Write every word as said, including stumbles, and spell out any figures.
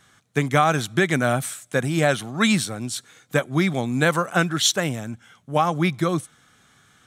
then God is big enough that he has reasons that we will never understand why we go through.